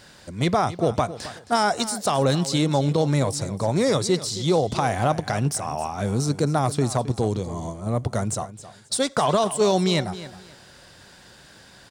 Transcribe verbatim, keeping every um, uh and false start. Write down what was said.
没办法过半。那一直找人结盟都没有成功，因为有些极右派啊，他不敢找啊，有的是跟纳粹差不多的哦，他不敢找，所以搞到最后面啊。